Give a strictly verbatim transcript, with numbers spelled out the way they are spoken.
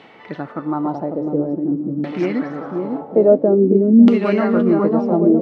que es la forma más agresiva de sentir la piel, pero también, bueno, pues me interesa